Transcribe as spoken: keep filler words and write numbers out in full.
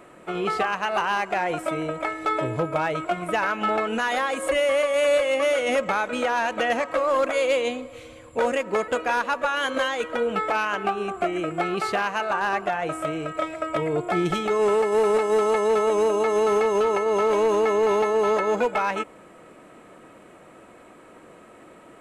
ঈশা লাগাইছে ও ভাই কি জামন আইছে ভাবিয়া দেখো রে ওরে গোটকা বানাই কোম্পানিতে নিশা লাগাইছে ও কি ও ভাই